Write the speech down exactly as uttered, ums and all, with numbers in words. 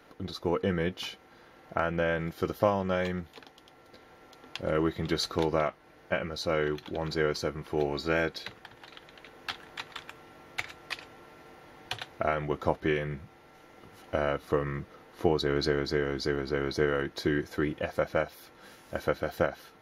underscore image, and then for the file name uh, we can just call that M S O one zero seven four Z, and we're copying uh, from four zero zero zero zero zero zero to three F F F F F F F.